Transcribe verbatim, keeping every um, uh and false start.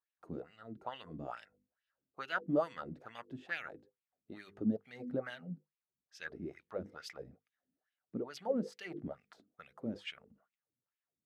Quinn and Columbine. Will that moment come up to share it? You permit me, Clement? Said he breathlessly. But it was more a statement than a question.